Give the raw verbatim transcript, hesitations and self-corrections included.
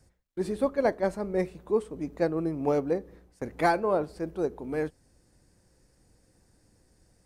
Precisó que la Casa México se ubica en un inmueble cercano al centro de comercio